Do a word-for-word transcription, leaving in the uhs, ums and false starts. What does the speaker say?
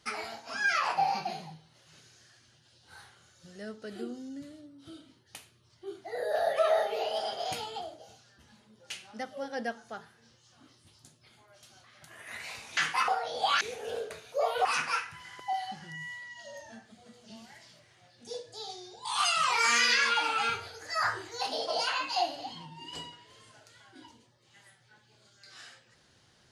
Wala pa doon na. Dakpa ka, dakpa.